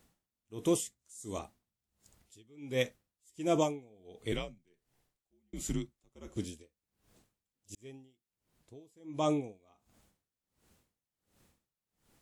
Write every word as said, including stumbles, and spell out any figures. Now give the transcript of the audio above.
ロトシックスは自分で好きな番号を選んで購入する宝くじで、事前に当選番号が